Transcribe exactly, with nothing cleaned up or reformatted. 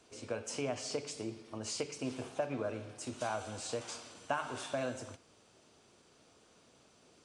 He got a T S sixty on the sixteenth of February two thousand six. That was failing to